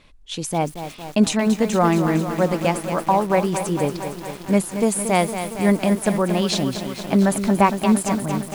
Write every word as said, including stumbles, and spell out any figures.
she said, entering the drawing room where the guests were already seated. "Miss Fisk says you're an insubordination and must come back instantly.